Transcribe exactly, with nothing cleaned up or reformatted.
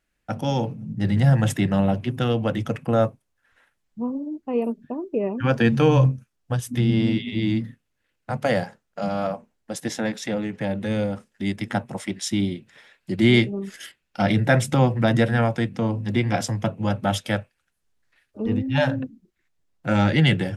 Aku jadinya mesti nolak gitu buat ikut klub. Oh, sayang sekali ya. Waktu itu mesti apa ya? eh, mesti seleksi Olimpiade di tingkat provinsi. Jadi Mm-mm. eh, intens tuh belajarnya waktu itu. Jadi nggak sempat buat basket. Jadinya Hmm. eh, ini deh.